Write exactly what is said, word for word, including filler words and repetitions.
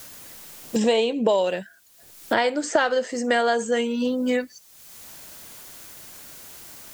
veio embora. Aí no sábado eu fiz minha lasanhinha.